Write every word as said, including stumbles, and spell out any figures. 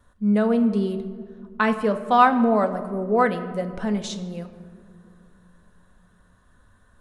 No, indeed. I feel far more like rewarding than punishing you.